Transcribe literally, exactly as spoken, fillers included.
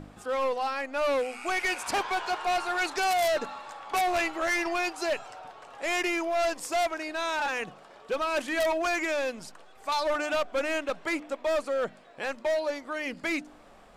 Throw line, no. Wiggins tip at the buzzer is good. Bowling Green wins it. eighty-one seventy-nine. DiMaggio Wiggins followed it up and in to beat the buzzer, and Bowling Green beat